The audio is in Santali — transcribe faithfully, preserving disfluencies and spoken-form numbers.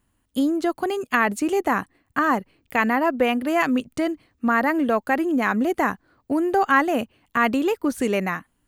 ᱤᱧ ᱡᱚᱠᱷᱚᱱᱤᱧ ᱟᱹᱨᱡᱤ ᱞᱮᱫᱟ ᱟᱨ ᱠᱟᱱᱟᱲᱟ ᱵᱮᱝᱠ ᱨᱮᱭᱟᱜ ᱢᱤᱫᱴᱟᱝ ᱢᱟᱨᱟᱝ ᱞᱚᱠᱟᱨᱤᱧ ᱧᱟᱢ ᱞᱮᱫᱟ ᱩᱱᱫᱚ ᱟᱞᱮ ᱟᱹᱰᱤᱞᱮ ᱠᱩᱥᱤ ᱞᱮᱱᱟ ᱾